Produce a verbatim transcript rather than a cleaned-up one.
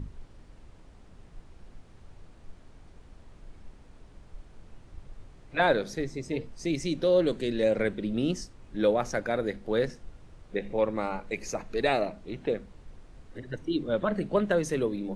Claro, sí, sí, sí. Sí, sí, todo lo que le reprimís lo va a sacar después de forma exasperada, ¿viste? Es así. Aparte, ¿cuántas veces lo vimos?